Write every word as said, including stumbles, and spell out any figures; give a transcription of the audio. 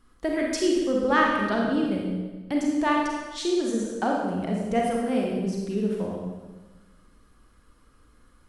Then her teeth were black and uneven, and in fact she was as ugly as Désirée was beautiful.